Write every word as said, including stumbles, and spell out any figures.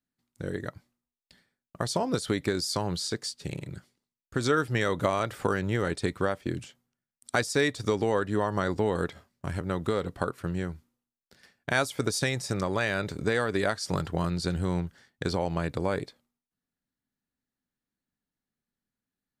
There you go. Our psalm this week is Psalm sixteen. Preserve me, O God, for in you I take refuge. I say to the Lord, you are my Lord. I have no good apart from you. As for the saints in the land, they are the excellent ones in whom is all my delight.